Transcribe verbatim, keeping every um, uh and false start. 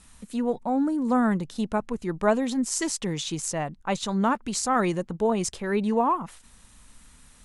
"If you will only learn to keep up with your brothers and sisters," she said, "I shall not be sorry that the boys carried you off."